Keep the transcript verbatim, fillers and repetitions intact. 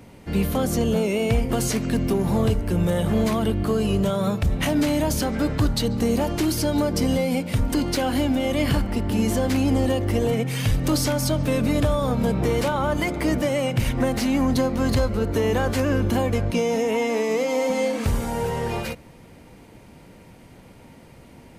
फासले बस एक तू हो एक मैं हूँ और कोई ना है मेरा सब कुछ तेरा तू समझ ले। तू चाहे मेरे हक की जमीन रख ले, तू सांसों पे भी नाम तेरा लिख दे। मैं जीऊं जब जब तेरा दिल धड़के।